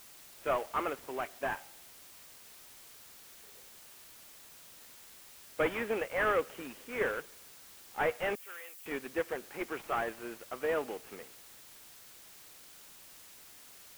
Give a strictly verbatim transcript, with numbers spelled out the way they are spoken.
So I'm going to select that. By using the arrow key here, I enter into the different paper sizes available to me.